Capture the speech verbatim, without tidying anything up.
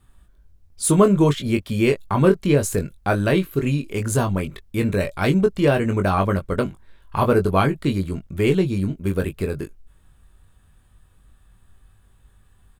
சுமன் கோஷ் இயக்கிய அமர்த்யா சென், எ லைஃப் ரீ எக்ஸாமைன்ட் என்ற ஐம்பத்தி ஆறு நிமிட ஆவணப்படம் அவரது வாழ்க்கையையும் வேலையையும் விவரிக்கிறது.